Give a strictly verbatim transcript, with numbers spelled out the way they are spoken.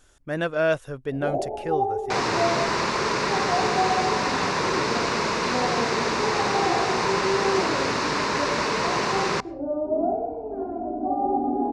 Men of Earth have been known to kill the thief.